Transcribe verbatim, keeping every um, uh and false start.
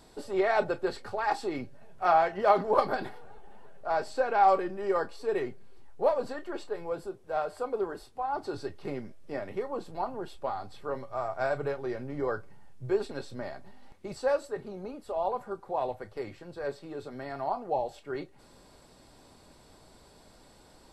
This is the ad that this classy uh, young woman uh, set out in New York City. What was interesting was that uh, some of the responses that came in. Here was one response from uh, evidently a New York businessman. He says that he meets all of her qualifications as he is a man on Wall Street.